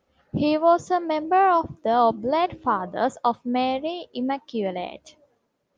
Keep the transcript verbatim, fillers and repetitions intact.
He was a member of the Oblate Fathers of Mary Immaculate.